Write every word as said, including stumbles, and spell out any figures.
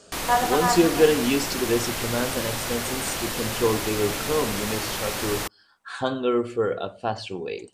Once you've gotten used to the basic commands and extensions to control Google Chrome, you may start to hunger for a faster way.